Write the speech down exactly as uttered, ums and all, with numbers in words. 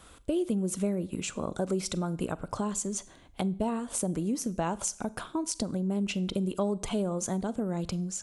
Bathing was very usual, at least among the upper classes, and baths and the use of baths are constantly mentioned in the old tales and other writings.